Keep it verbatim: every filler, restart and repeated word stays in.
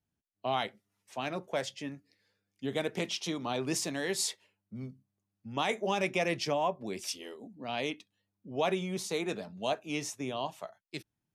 All right, final question. You're going to pitch to my listeners, m- might want to get a job with you, right? What do you say to them? What is the offer? If